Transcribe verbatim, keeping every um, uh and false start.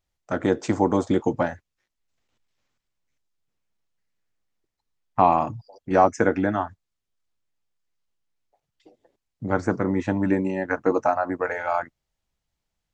ताकि अच्छी photos click हो पाए। हाँ, याद से रख लेना। घर से परमिशन भी लेनी है, घर पे बताना भी पड़ेगा।